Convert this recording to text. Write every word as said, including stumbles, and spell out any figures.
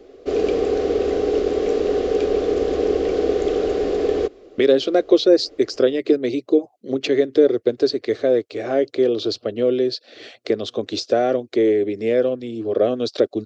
Mira, es una cosa es- extraña que en México mucha gente de repente se queja de que, ay, que los españoles que nos conquistaron, que vinieron y borraron nuestra